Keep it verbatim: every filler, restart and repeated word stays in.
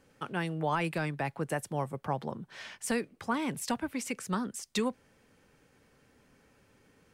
Not knowing why you're going backwards, that's more of a problem. So plan. Stop every six months. Do a